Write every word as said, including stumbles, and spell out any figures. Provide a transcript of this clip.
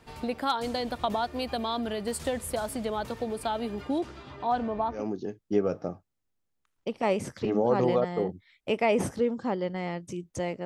लिखा, आइंदा इंतखाबात में तमाम रजिस्टर्ड सियासी जमातों को मुसावी हुकूक और मौक़िफ़। मुझे ये बता, एक आइसक्रीम खा लेना है, एक आइसक्रीम खा लेना यार, जीत जाएगा।